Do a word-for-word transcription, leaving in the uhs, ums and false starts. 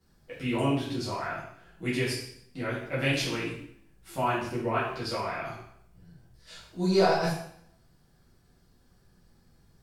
beyond desire. We just, you know, eventually find the right desire. Well, yeah, I